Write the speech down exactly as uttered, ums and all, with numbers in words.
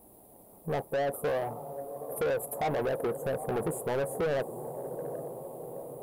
not bad for a first time I record set from a smaller scale.